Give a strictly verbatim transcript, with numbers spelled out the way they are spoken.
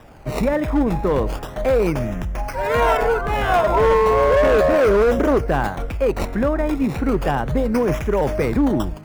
Juntos en Te Veo en Ruta. Explora y disfruta de nuestro Perú.